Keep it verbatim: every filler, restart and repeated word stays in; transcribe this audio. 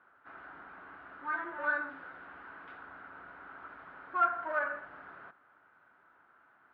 One, one. Four, four.